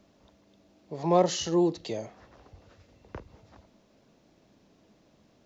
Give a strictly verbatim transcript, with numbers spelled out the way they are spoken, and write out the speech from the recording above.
в маршрутке